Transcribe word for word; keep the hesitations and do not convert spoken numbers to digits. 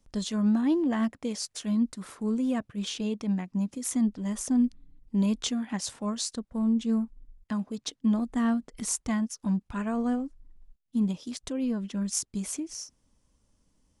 Does your mind lack the strength to fully appreciate the magnificent lesson nature has forced upon you, and which no doubt stands unparalleled in the history of your species?